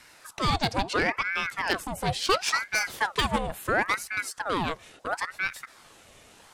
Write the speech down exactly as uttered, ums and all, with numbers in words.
Spare attention, the lesson session has been forgiven for this misdemeanor.